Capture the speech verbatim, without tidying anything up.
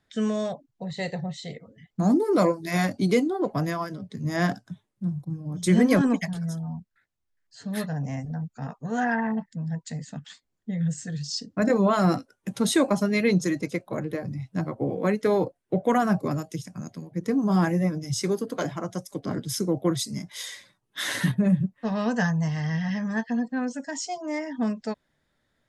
つも教えてほしいよね。なんなんだろうね。遺伝なのかね、ああいうのってね。なんかもう自分には無理遺伝なのな気がする。かな。そうだね。なんか、うわーってなっちゃいそうな気がするし。まあでもまあ、年を重ねるにつれて結構あれだよね。なんかこう、割と怒らなくはなってきたかなと思うけど、でもまああれだよね。仕事とかで腹立つことあるとすぐ怒るしね。そうだね。なかなか難しいね。本当